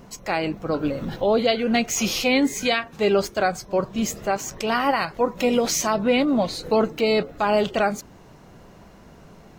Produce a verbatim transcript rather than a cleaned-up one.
cae el problema. Hoy hay una exigencia de los transportistas clara, porque lo sabemos, porque para el transporte